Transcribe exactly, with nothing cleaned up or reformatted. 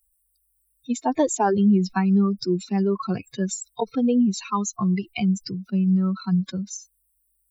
He started selling his vinyl to fellow collectors, opening his house on weekends to vinyl hunters.